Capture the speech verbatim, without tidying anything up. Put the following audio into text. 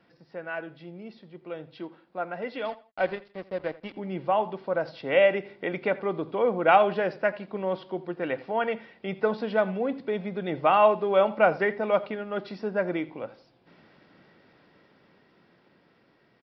esse cenário de início de plantio lá na região. A gente recebe aqui o Nivaldo Forastieri, ele que é produtor rural, já está aqui conosco por telefone. Então seja muito bem-vindo, Nivaldo. É um prazer tê-lo aqui no Notícias Agrícolas.